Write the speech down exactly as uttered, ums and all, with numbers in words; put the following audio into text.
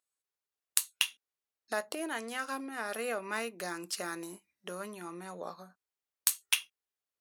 Latin anyaka me aryo ma i gang ca-ni dong onyome woko.